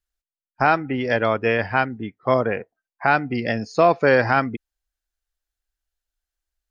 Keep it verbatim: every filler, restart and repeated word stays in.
هم بی اراده، هم بی کاره، هم بی انصافه، هم بی